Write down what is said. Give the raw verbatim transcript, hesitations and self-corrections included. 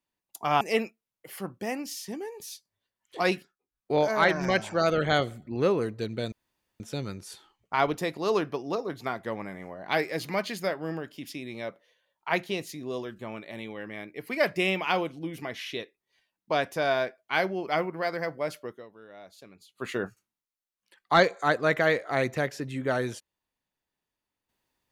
Uh, and for Ben Simmons, like, well, uh, I'd much rather have Lillard than Ben Simmons. I would take Lillard, but Lillard's not going anywhere. I, as much as that rumor keeps heating up, I can't see Lillard going anywhere, man. If we got Dame, I would lose my shit. But uh, I will. I would rather have Westbrook over uh, Simmons for sure. I, I like I, I texted you guys